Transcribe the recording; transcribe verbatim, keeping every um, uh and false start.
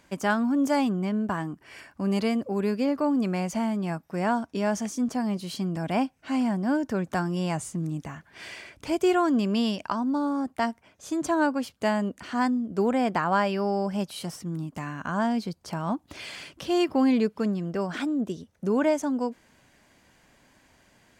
애정 혼자 있는 방. 오늘은 오육일공님의 사연이었고요. 이어서 신청해 주신 노래 하현우 돌덩이였습니다. 테디로님이 어머 딱 신청하고 싶단 한 노래 나와요 해주셨습니다. 아유 좋죠. 케이 공일육구님도 한디 노래 선곡